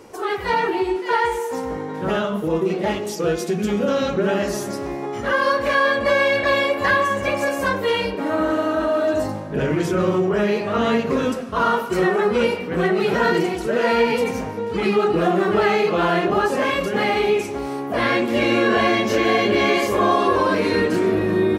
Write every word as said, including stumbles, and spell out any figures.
My very best. Now for the experts to do the rest. How can they make us into something good? There is no way I could. After a week when we heard it played, we were blown away by what it made. Thank you, engineers, for all you do.